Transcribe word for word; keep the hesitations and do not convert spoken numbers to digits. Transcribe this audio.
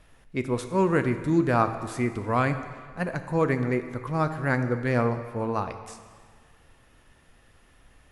It was already too dark to see to write, and accordingly the clerk rang the bell for lights.